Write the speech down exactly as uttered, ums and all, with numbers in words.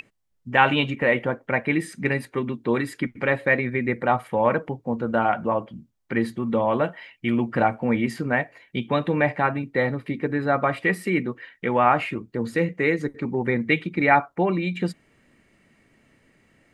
dar linha de crédito para aqueles grandes produtores que preferem vender para fora por conta da, do alto preço do dólar e lucrar com isso, né? Enquanto o mercado interno fica desabastecido. Eu acho, tenho certeza que o governo tem que criar políticas